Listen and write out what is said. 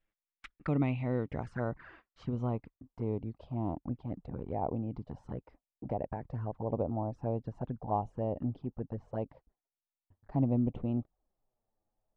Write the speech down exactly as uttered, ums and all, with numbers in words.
go to my hairdresser, she was like, dude, you can't, we can't do it yet. We need to just, like, get it back to health a little bit more. So I just had to gloss it and keep with this, like, kind of in between